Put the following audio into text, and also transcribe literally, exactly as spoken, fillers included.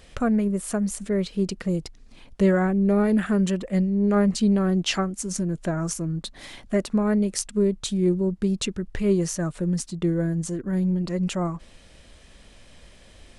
Pardon me, with some severity, he declared, there are nine hundred ninety-nine chances in a thousand that my next word to you will be to prepare yourself for Mister Durand's arraignment and trial.